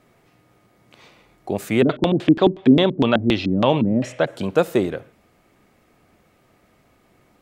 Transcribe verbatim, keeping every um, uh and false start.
Confira como fica o tempo na região nesta quinta-feira.